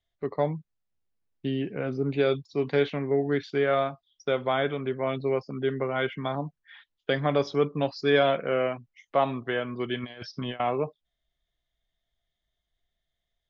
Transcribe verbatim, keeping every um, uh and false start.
bekommen. Die, äh, sind ja so technologisch sehr, sehr weit und die wollen sowas in dem Bereich machen. Ich denke mal, das wird noch sehr, äh, spannend werden, so die nächsten Jahre.